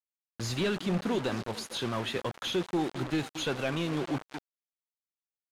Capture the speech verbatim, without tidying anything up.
Z wielkim trudem powstrzymał się od krzyku, gdy w przedramieniu